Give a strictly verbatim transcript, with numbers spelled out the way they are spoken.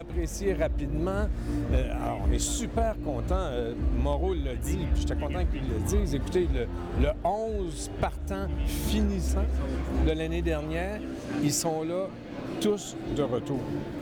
Apprécié rapidement. Euh, alors, on est super content. Euh, Moreau l'a dit, j'étais content qu'il le dise. Écoutez, le, le onze partants finissants de l'année dernière, ils sont là tous de retour.